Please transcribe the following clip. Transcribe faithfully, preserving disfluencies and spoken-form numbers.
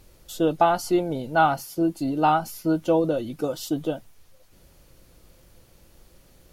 是巴西米纳斯吉拉斯州的一个市镇。